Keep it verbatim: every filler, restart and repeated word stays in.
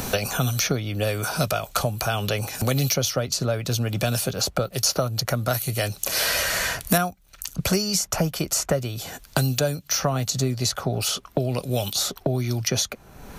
And I'm sure you know about compounding. When interest rates are low, it doesn't really benefit us, but it's starting to come back again. Now, please take it steady and don't try to do this course all at once, or you'll just